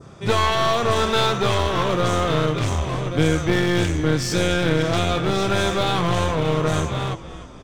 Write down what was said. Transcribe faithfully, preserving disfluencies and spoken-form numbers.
دار و ندارم ببین مثل ابر بهارم